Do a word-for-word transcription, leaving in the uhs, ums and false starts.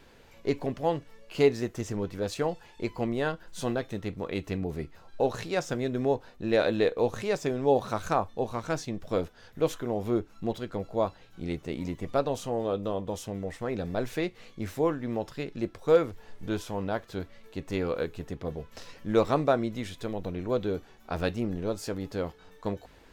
et comprendre quelles étaient ses motivations et combien son acte était, était mauvais. Ochia, ça vient du mot, Ochia, ça vient du mot Ochacha. Ochacha, c'est une preuve. Lorsque l'on veut montrer comme quoi il n'était il était pas dans son, dans, dans son bon chemin, il a mal fait, il faut lui montrer les preuves de son acte qui était, euh, qui était pas bon. Le Rambam, il dit justement dans les lois de Avadim, les lois de serviteurs, comme